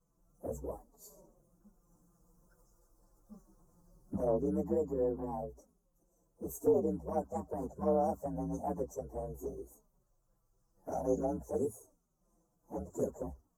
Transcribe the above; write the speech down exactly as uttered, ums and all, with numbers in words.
as once. Oh, the McGregor arrived. He stood and walked upright more often than the other chimpanzees. Only Longface and Kilka